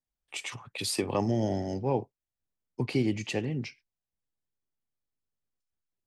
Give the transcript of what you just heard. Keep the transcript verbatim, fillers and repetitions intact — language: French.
Tu tu vois que c'est vraiment waouh! OK, il y a du challenge.